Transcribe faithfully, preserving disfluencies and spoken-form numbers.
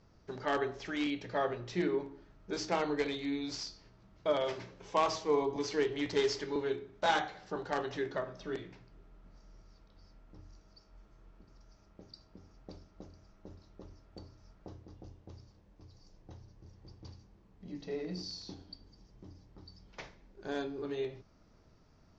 from carbon three to carbon two. This time we're going to use uh, phosphoglycerate mutase to move it back from carbon two to carbon three. Mutase. And let me